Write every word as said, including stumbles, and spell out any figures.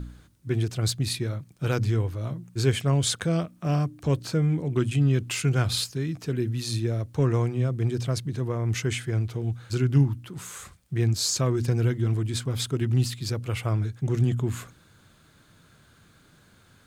będzie transmisja radiowa ze Śląska, a potem o godzinie trzynastej telewizja Polonia będzie transmitowała mszę świętą z Rydultów. Więc cały ten region wodzisławsko-rybnicki zapraszamy górników